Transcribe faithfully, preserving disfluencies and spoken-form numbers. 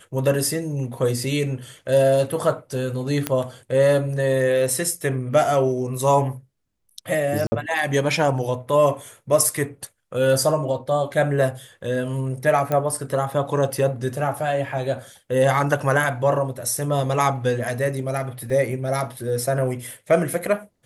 مدرسين كويسين، آه، تخت نظيفة، آم، آه، سيستم بقى ونظام، آه، بالظبط. ملاعب يا باشا مغطاة، باسكت، آه، صالة مغطاة كاملة، آم، تلعب فيها باسكت، تلعب فيها كرة يد، تلعب فيها أي حاجة. آه، عندك ملاعب بره متقسمة، ملعب إعدادي، ملعب ابتدائي، ملعب ثانوي. فاهم الفكرة؟